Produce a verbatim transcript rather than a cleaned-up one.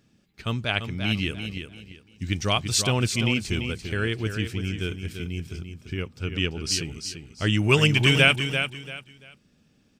Come back Come immediately. Back immediately. You can drop you the stone if you need to, but carry it with you if you need to, if you need to, to be able to see. Are you willing to do that?